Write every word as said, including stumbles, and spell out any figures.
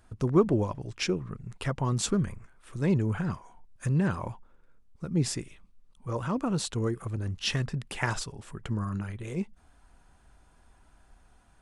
The Wibblewobble children kept on swimming, for they knew how. And now, let me see. Well, how about a story of an enchanted castle for tomorrow night, eh?